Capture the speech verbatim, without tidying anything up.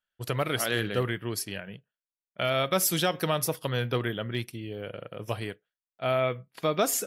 متمرس في الدوري الروسي يعني. آه بس وجاب كمان صفقة من الدوري الأمريكي آه ظهير. آه فبس